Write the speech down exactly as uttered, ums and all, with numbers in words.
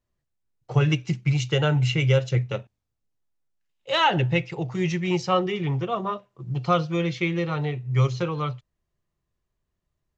Kolektif bilinç denen bir şey gerçekten. Yani pek okuyucu bir insan değilimdir ama bu tarz böyle şeyleri hani görsel olarak